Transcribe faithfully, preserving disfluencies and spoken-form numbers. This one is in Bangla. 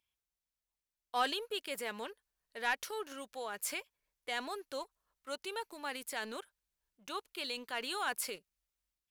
অলিম্পিকে যেমন রাঠৌড় রুপো আছে, তেমন তো প্রতিমা কুমারী চানুর ডোপ কেলেঙ্কারিও আছে